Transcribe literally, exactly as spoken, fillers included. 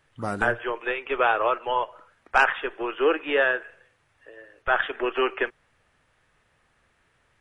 بله. از جمله اینکه به هر حال ما بخش بزرگی از بخش بزرگ که